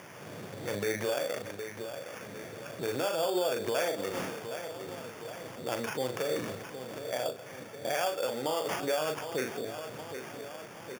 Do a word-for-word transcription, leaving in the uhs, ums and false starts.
and they're glad. There's not a whole lot of gladness. I'm just going to tell you, out, out amongst God's people,